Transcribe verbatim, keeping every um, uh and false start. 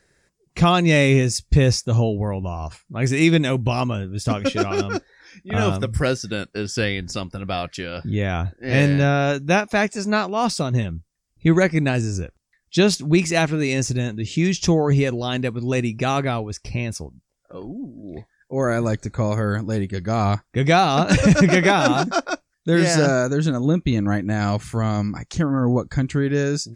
Kanye has pissed the whole world off. Like I said, even Obama was talking shit on him. You know, um, if the president is saying something about you. Yeah. yeah. And uh, that fact is not lost on him. He recognizes it. Just weeks after the incident, the huge tour he had lined up with Lady Gaga was canceled. Oh. Or I like to call her Lady Gaga. Gaga. Gaga. There's yeah. uh, there's an Olympian right now from, I can't remember what country it is.